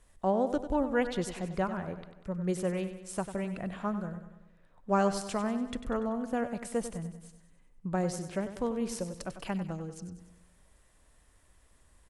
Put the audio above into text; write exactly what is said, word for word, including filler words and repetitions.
All the poor wretches had died from misery, suffering, and hunger, whilst trying to prolong their existence by this dreadful resort of cannibalism.